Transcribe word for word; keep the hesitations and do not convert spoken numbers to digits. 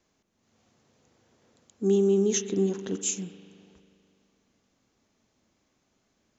мимимишки мне включи